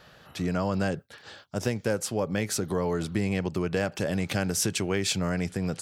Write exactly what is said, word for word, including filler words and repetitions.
you know, and that I think that's what makes a grower is being able to adapt to any kind of situation or anything that's